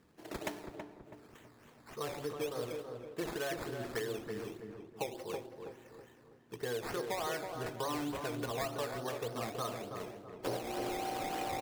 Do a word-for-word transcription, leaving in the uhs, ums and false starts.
So I can just feel this should actually be fairly easy, hopefully. Because so far, this bronze has been a lot harder to work with than I thought it would be.